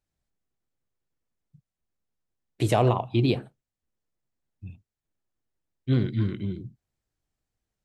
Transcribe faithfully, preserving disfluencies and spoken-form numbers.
比较老一点。嗯嗯嗯。